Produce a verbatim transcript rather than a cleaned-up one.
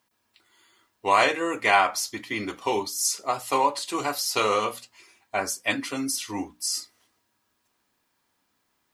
Wider gaps between the posts are thought to have served as entrance routes.